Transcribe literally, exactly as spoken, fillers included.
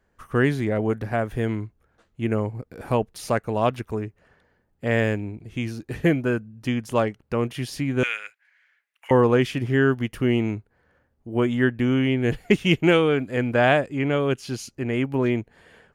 crazy, I would have him, you know, helped psychologically. And he's, and the dude's like, don't you see the correlation here between what you're doing, you know, and, and that, you know, it's just enabling